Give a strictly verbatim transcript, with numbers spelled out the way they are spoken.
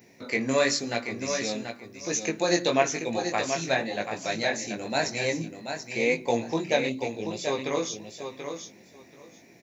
que no es una condición, pues que puede tomarse como pasiva en el acompañar, sino más bien que conjuntamente con nosotros